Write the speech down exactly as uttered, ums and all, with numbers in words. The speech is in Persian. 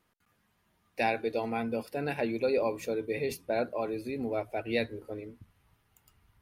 در به دام انداختن هیولای آبشار بهشت برات آرزوی موفقیت میکنیم.